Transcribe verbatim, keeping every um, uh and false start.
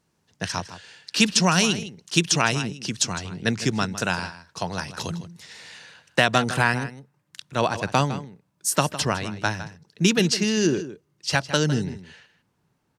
นะครับ keep trying keep trying keep trying นั่นคือมันตราของหลายคนแต่บางครั้งเราอาจจะต้อง stop trying บ้างนี่เป็นชื่อ chapter หนึ่ง